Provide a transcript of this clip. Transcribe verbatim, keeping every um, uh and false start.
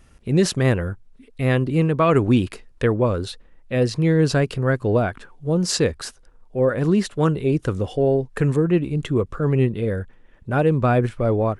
In this manner, and in about a week, there was, as near as I can recollect, one-sixth, or at least one-eighth of the whole converted into a permanent air, not imbibed by water.